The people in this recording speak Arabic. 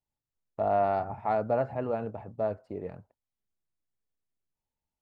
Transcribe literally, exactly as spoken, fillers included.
فبلد حلوة يعني، بحبها كتير يعني.